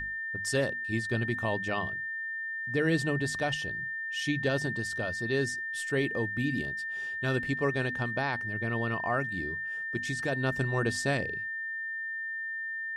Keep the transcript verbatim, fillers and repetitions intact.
That's it. He's going to be called John. There is no discussion. She doesn't discuss. It is straight obedience. Now, the people are going to come back and they're going to want to argue, but she's got nothing more to say.